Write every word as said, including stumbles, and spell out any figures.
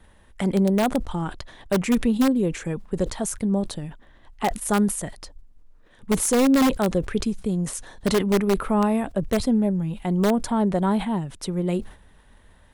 and in another part a drooping heliotrope with a Tuscan motto, "At sunset," with so many other pretty things that it would require a better memory and more time than I have to relate